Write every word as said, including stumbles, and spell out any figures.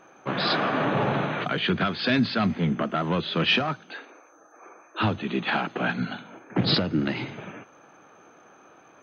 I should have sent something, but I was so shocked. How did it happen? Suddenly.